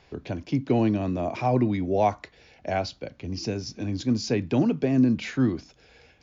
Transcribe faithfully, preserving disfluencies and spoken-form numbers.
or kind of keep going on the how do we walk aspect. And he says, and he's going to say, don't abandon truth